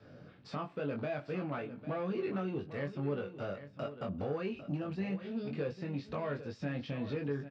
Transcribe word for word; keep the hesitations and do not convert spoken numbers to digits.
So I'm feeling bad for him, like, bro, he didn't know he was dancing with a a, a, a boy, you know what I'm saying? Mm-hmm. Because Cindy Starr is the same transgender